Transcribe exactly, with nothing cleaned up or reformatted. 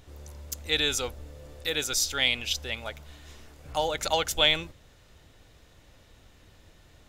it is a it is a strange thing. Like, I'll ex I'll explain.